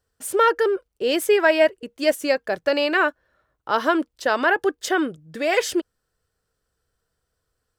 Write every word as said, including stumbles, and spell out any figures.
अस्माकं ए.सी.वयर् इत्यस्य कर्तनेन अहं चमरपुच्छं द्वेष्मि।